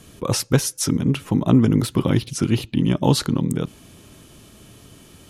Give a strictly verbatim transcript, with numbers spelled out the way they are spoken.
Asbestzement vom Anwendungsbereich dieser Richtlinie ausgenommen werden.